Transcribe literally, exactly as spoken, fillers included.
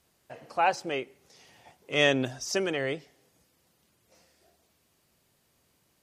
classmate in seminary